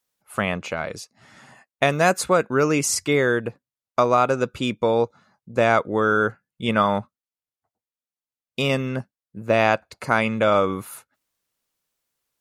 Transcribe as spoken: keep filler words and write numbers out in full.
franchise. And that's what really scared a lot of the people that were, you know, in that kind of